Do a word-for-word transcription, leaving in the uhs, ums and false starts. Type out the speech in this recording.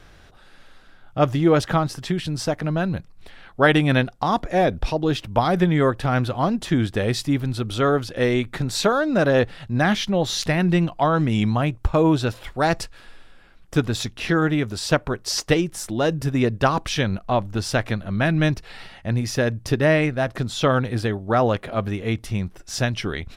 of the U S Constitution's Second Amendment. Writing in an op-ed published by the New York Times on Tuesday, Stevens observes a concern that a national standing army might pose a threat to the security of the separate states led to the adoption of the Second Amendment. And he said, today, that concern is a relic of the eighteenth century.